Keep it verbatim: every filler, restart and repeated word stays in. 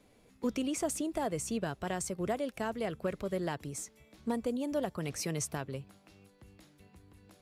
Utiliza cinta adhesiva para asegurar el cable al cuerpo del lápiz, manteniendo la conexión estable.